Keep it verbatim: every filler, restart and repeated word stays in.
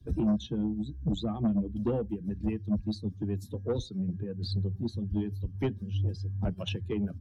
Inače, u zamrem obdobje med letom tisoč devetsto oseminpetdeset do tisoč devetsto petinšestdeset ali pa še kaj naprej.